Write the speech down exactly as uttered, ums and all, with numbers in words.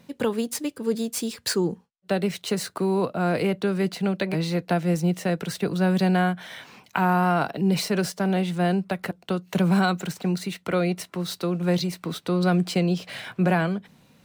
pro výcvik vodících psů. Tady v Česku je to většinou tak, že ta věznice je prostě uzavřená a než se dostaneš ven, tak to trvá, prostě musíš projít spoustou dveří, spoustou zamčených bran.